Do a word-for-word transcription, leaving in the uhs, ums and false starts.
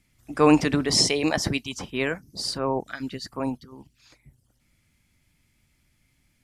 going to do the same as we did here. So I'm just going to